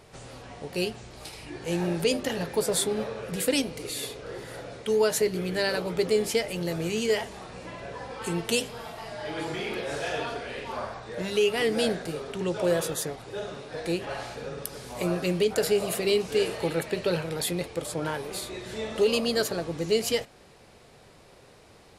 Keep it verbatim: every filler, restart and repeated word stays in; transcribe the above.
¿ok? En ventas las cosas son diferentes. Tú vas a eliminar a la competencia en la medida en que legalmente tú lo puedas hacer, ¿ok? En, en ventas es diferente con respecto a las relaciones personales. Tú eliminas a la competencia